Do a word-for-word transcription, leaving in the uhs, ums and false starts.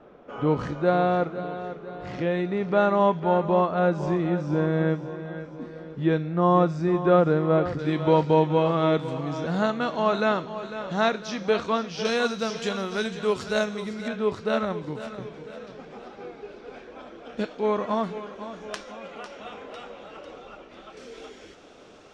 دختر خیلی برا بابا عزیزه، یه نازی داره وقتی با بابا حرف میزه. همه عالم هرچی بخوان شاید ادم کنه، ولی دختر میگه میگه دخترم گفته. به قرآن